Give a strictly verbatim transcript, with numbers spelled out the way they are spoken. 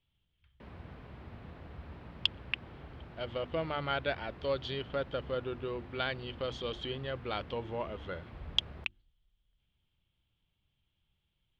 Eve ƒe mama ɖe atɔdzi ƒe teƒeɖoɖo blanyi ƒe sɔsɔe nye blatɔ vɔ eve.